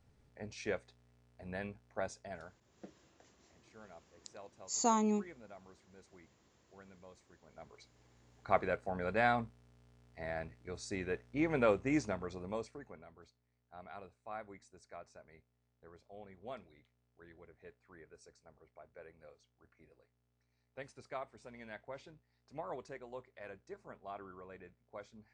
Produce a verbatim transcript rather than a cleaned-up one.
and shift and then press enter. And sure enough, Excel tells us that three of the numbers from this week were in the most frequent numbers. Copy that formula down, and you'll see that even though these numbers are the most frequent numbers, um, out of the five weeks that Scott sent me, there was only one week where you would have hit three of the six numbers by betting those repeatedly. Thanks to Scott for sending in that question. Tomorrow we'll take a look at a different lottery-related question